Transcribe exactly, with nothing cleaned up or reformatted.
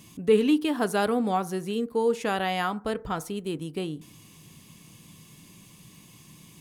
دہلی کے ہزاروں معززین کو شارع عام پر پھانسی دے دی گئی۔